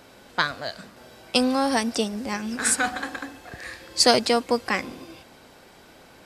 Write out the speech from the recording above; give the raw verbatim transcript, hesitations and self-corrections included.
绑了？因为很紧张，所以就不敢